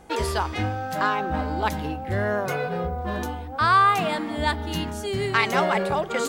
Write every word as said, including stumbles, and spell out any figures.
I'm a lucky girl. I am lucky too. I know, I told you